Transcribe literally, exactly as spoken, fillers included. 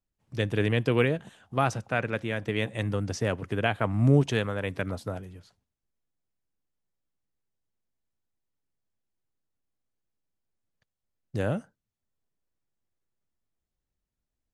de entretenimiento de Corea, vas a estar relativamente bien en donde sea, porque trabajan mucho de manera internacional ellos. ¿Ya?